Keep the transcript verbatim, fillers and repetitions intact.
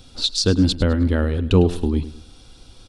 said Miss Berengaria dolefully.